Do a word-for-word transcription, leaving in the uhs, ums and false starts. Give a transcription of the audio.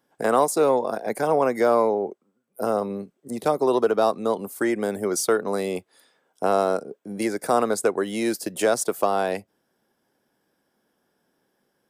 And also, I, I kind of want to go, um, you talk a little bit about Milton Friedman, who was certainly uh, these economists that were used to justify